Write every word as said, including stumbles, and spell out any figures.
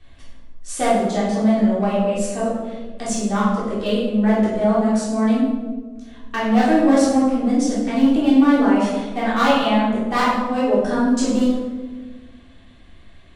said the gentleman in the white waistcoat, as he knocked at the gate and read the bill next morning. "I never was more convinced of anything in my life than I am that that boy will come to be